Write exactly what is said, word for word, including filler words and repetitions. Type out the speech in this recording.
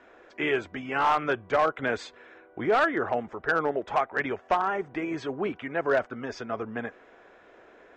Is Beyond the Darkness. We are your home for Paranormal Talk Radio five days a week. You never have to miss another minute.